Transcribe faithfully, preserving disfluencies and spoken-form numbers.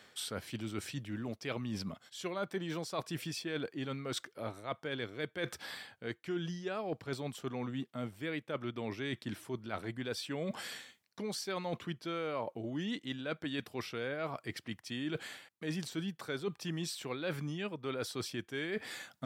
sa philosophie du long-termisme. Sur l'intelligence artificielle, Elon Musk rappelle et répète que l'I A représente selon lui un véritable danger et qu'il faut de la régulation. Concernant Twitter, oui, il l'a payé trop cher, explique-t-il, mais il se dit très optimiste sur l'avenir de la société.